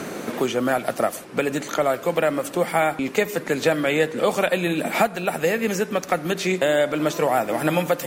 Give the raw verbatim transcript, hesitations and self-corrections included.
جميع الأطراف. بلدية القلعة الكبرى مفتوحة لكافة الجمعيات الأخرى اللي لحد اللحظة هذه ما زالت ما تقدمتش بالمشروع هذا، وإحنا منفتحين